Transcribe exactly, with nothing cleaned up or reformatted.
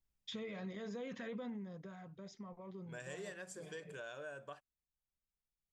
شيء يعني زي تقريبا ده بسمع برضو ان ما هي دهب نفس الفكره، آه، هو البحر